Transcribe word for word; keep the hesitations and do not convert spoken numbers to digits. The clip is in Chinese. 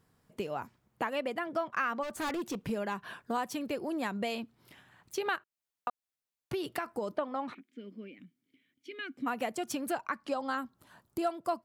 对啊，大家袂当讲啊，无差你一票啦，赖清德阮也买。即马屁甲果冻拢合作伙啊！即马看起来足清楚阿强啊，中国